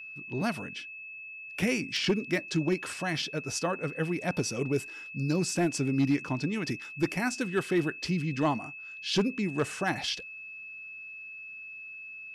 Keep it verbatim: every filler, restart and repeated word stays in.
leverage. Kay shouldn't get to wake fresh at the start of every episode with no sense of immediate continuity. The cast of your favorite T V drama shouldn't be refreshed